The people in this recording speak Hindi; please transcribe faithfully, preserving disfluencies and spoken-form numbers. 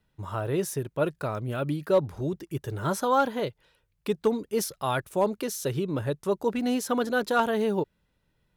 तुम्हारे सिर पर कामयाबी का भूत इतना सवार है कि तुम इस आर्ट फ़ॉर्म के सही महत्व को भी नहीं समझना चाह रहे हो।